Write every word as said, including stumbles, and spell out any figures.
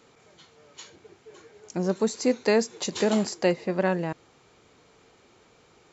запусти тест четырнадцатое февраля